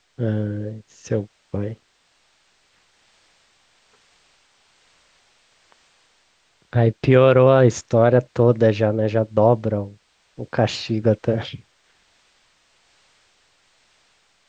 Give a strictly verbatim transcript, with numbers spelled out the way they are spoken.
Ai, seu pai. Aí piorou a história toda já, né? Já dobra o, o castigo até.